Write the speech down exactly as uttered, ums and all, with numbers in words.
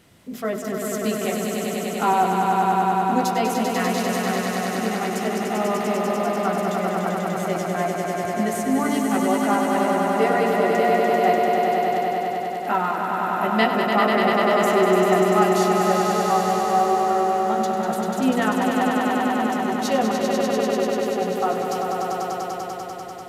for instance, speaking, um, which makes me anxious. You know, I tend to, oh, okay, what do I concentrate on what I'm going to say tonight? And this morning, I woke up, I had a very full day. Uh, I met with Barbara and obviously we had lunch. She said, oh, lunch in Pasadena. I had to the gym. I